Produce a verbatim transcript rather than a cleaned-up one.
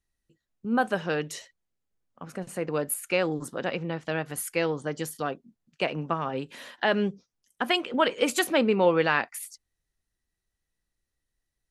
motherhood, I was going to say the word skills, but I don't even know if they're ever skills. They're just like getting by. Um, I think what it, it's just made me more relaxed.